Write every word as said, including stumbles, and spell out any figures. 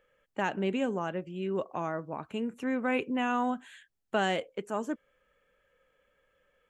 that maybe a lot of you are walking through right now, but it's also